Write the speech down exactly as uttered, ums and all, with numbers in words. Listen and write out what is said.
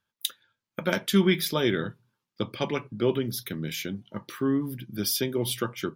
About two weeks later, the Public Buildings Commission approved the single structure